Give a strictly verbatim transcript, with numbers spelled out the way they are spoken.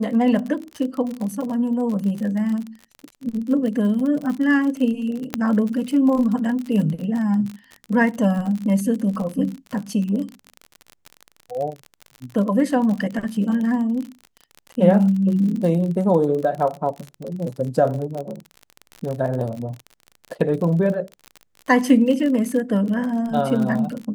nhận ngay lập tức chứ không có sau bao nhiêu lâu. Bởi vì thật ra lúc ấy tớ apply thì vào đúng cái chuyên môn mà họ đang tuyển, đấy là writer. Ngày xưa tớ có viết tạp chí ấy. Ồ, Tớ có viết cho một cái tạp chí online ấy. Thì thế á, thế cái hồi đại học học vẫn phải trầm trầm nhưng mà vẫn nhiều tài liệu mà. Cái đấy không biết đấy. tài chính ấy chứ, ngày xưa tớ là chuyên ngành À, cỡ